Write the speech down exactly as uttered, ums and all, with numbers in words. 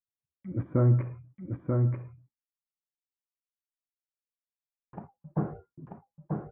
cinq, cinq.